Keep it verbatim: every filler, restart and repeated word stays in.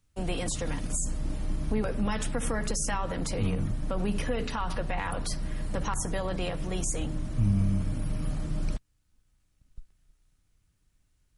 the instruments. We would much prefer to sell them to you, but we could talk about the possibility of leasing. Mm.